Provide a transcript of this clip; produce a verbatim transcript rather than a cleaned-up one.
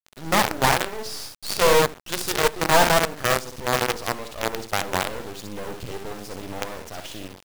not wireless. So just in all modern cars, the throttle is almost always by wire. There's no cables anymore. It's actually